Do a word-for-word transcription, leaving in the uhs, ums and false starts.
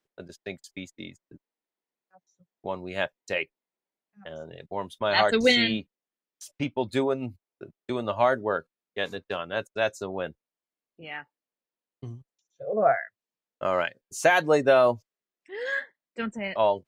a distinct species. It's one we have to take. And it warms my that's heart to see people doing doing the hard work, getting it done. That's that's a win. Yeah. Mm-hmm. Sure. All right. Sadly, though, don't say it. All